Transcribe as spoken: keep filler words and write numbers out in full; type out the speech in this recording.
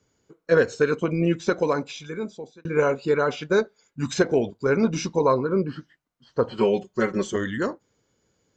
Evet, serotonini yüksek olan kişilerin sosyal hiyer- hiyerarşide yüksek olduklarını, düşük olanların düşük statüde olduklarını söylüyor.